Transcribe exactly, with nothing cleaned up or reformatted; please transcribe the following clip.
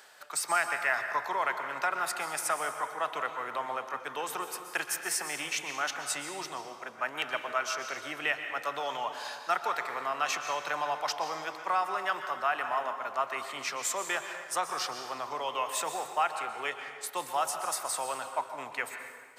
Косметики. Прокурори Комінтерновської місцевої прокуратури повідомили про підозру тридцятисемирічній мешканці Южного у придбанні для подальшої торгівлі метадону. Наркотики вона начебто отримала поштовим відправленням та далі мала передати їх іншій особі за грошову винагороду. Всього в партії були сто двадцять розфасованих пакунків.